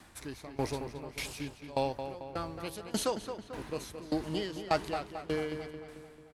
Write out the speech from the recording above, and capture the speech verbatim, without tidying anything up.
samorządności to program precedensowy. Po prostu nie jest tak jak